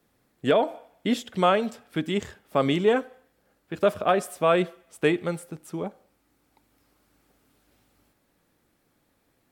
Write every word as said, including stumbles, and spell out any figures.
Ja, ist die Gemeinde für dich Familie? Vielleicht einfach ein, zwei Statements dazu.